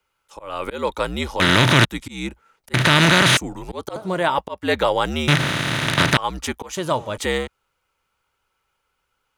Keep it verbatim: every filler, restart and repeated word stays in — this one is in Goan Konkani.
थळाव्या लोकांनी हल्लो करतकीर ते कामगार सोडून वतात मरे आपापल्या गांवांनी. आतां आमचें कशें जावपाचें?